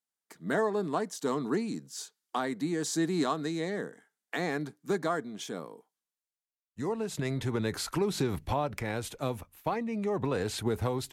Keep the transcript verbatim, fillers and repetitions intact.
Marilyn Lightstone reads Idea City on the Air and The Garden Show. You're listening to an exclusive podcast of Finding Your Bliss with host